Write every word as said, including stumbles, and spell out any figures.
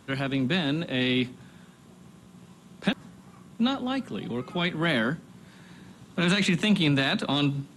There having been a not likely or quite rare. But I was actually thinking that on